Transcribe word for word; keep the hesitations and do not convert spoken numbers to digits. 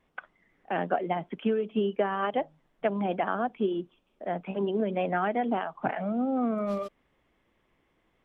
à, gọi là security guard đó. Trong ngày đó thì à, theo những người này nói đó là khoảng